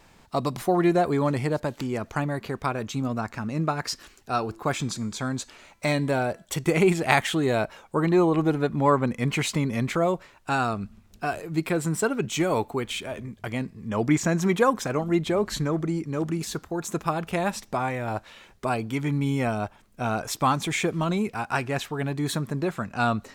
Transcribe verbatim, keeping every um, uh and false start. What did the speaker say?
Uh, but before we do that, we want to hit up at the uh, primarycarepod at gmail dot com inbox uh, with questions and concerns. And uh, today's actually, a, we're going to do a little bit of it more of an interesting intro um, uh, because instead of a joke, which, uh, again, nobody sends me jokes. I don't read jokes. Nobody nobody supports the podcast by uh, by giving me uh, uh, sponsorship money. I, I guess we're going to do something different. Um,